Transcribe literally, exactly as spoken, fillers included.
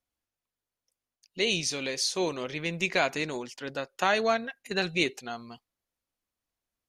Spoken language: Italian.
Le isole sono rivendicate inoltre da Taiwan e dal Vietnam.